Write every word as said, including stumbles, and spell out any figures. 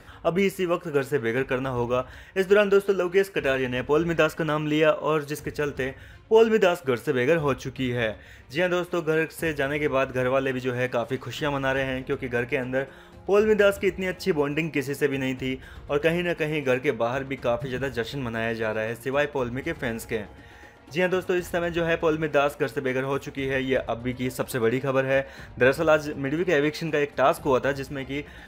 अभी इसी वक्त घर से बेघर करना होगा। इस दौरान दोस्तों लोकेश कटारिया ने पौलमी दास का नाम लिया और जिसके चलते पौलमी दास घर से बेघर हो चुकी है। जी हाँ दोस्तों, घर से जाने के बाद घर वाले भी जो है काफ़ी खुशियाँ मना रहे हैं, क्योंकि घर के अंदर पौलमी दास की इतनी अच्छी बॉन्डिंग किसी से भी नहीं थी और कहीं ना कहीं घर के बाहर भी काफ़ी ज़्यादा जश्न मनाया जा रहा है सिवाय पौलमी के फैंस के। जी हाँ दोस्तों, इस समय जो है पौलमी दास घर से बेघर हो चुकी है, ये अभी की सबसे बड़ी खबर है। दरअसल आज मिडवीक एविक्शन का एक टास्क हुआ था जिसमें कि